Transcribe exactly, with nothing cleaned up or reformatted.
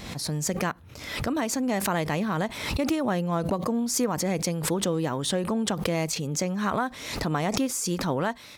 信息㗎。咁喺新嘅法例底下呢，一啲為外國公司或者係政府做遊說工作嘅前政客啦，同埋一啲試圖呢